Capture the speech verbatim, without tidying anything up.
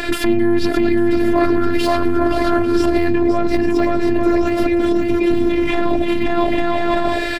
The fingers of the early farmers on the land was in the land of the land.